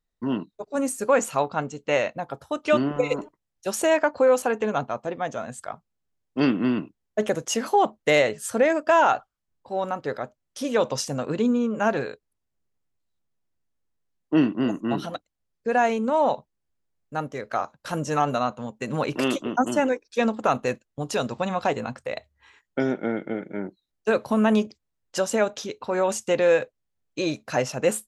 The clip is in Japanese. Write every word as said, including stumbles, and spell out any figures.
うん。そこにすごい差を感じて、なんか東京って女性が雇用されてるなんて当たり前じゃないですか。うんうん。だけど地方ってそれがこうなんていうか企業としての売りになるうんうんうん。ぐらいのなんていうか感じなんだなと思って、もう育休、男性の育休のことなんてもちろんどこにも書いてなくて、うんうんうんうん、こんなに女性を雇用してるいい会社ですっ